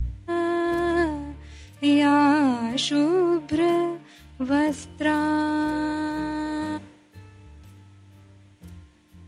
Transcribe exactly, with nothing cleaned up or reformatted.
या शुभ्र वस्त्रा